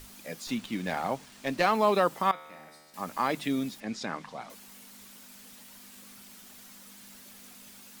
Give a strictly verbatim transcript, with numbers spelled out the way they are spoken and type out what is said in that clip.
at C Q Now and download our podcasts on iTunes and SoundCloud.